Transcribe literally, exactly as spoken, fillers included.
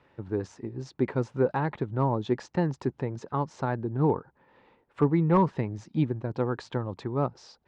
This is because the act of knowledge extends to things outside the knower, for we know things even that are external to us.